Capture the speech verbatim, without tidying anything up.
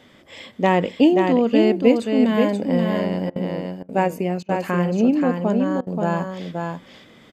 در این دوره بتونن وضعیت رو ترمیم بکنن و